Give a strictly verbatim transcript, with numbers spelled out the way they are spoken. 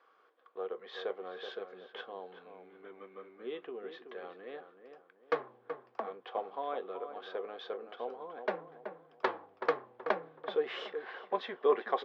Load up my seven oh seven Tom mid, where is it down here? And Tom high, load up my seven oh seven Tom high. So once you've built a